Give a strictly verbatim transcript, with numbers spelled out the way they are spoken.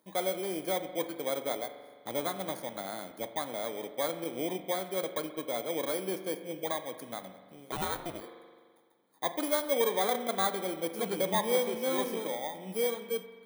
கலர்லேயே ஹிஜாப் போட்டுட்டு வருதால அதை தாங்க நான் சொன்னேன். ஜப்பானில் ஒரு குழந்தை ஒரு குழந்தையோட படிப்புக்காக ஒரு ரயில்வே ஸ்டேஷனையும் போடாமல் வச்சுருந்தானுங்க. அப்படிதாங்க ஒரு வளர்ந்த நாடுகள் மெச்சூரிட்டி டெமோக்ரஸி யோசிக்கும். இங்கே வந்து